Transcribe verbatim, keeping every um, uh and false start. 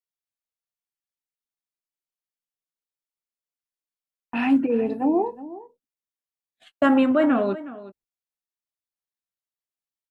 Ay, ¿de verdad? También, bueno,